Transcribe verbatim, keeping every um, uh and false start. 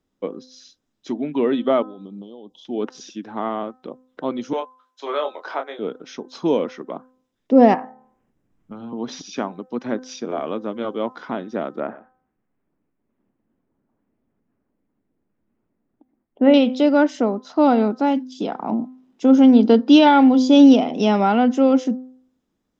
呃九宫格以外，我们没有做其他的。哦，你说昨天我们看那个手册是吧？对，嗯、呃我想的不太起来了，咱们要不要看一下再？所以这个手册有在讲，就是你的第二幕先演，演完了之后是